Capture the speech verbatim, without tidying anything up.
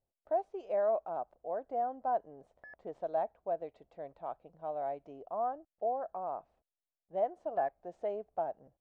Press the arrow up or down buttons to select whether to turn Talking Caller I D on or off. Then select the Save button.